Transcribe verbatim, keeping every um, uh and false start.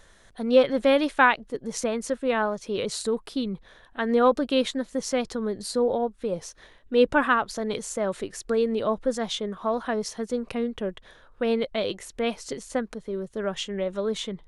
And yet the very fact that the sense of reality is so keen, and the obligation of the settlement so obvious, may perhaps in itself explain the opposition Hull House has encountered when it expressed its sympathy with the Russian Revolution.